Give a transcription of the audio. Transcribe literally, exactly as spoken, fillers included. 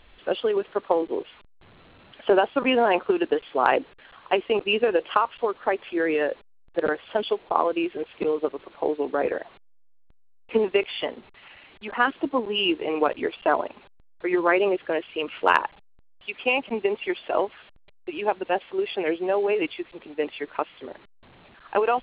especially with proposals. So that's the reason I included this slide. I think these are the top four criteria that are essential qualities and skills of a proposal writer. Conviction. You have to believe in what you're selling, or your writing is going to seem flat. If you can't convince yourself that you have the best solution, there's no way that you can convince your customer. I would also